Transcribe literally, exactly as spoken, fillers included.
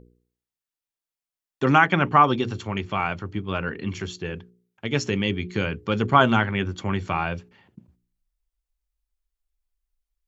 They're not going to probably get to twenty-five for people that are interested. I guess they maybe could, but they're probably not going to get to twenty-five.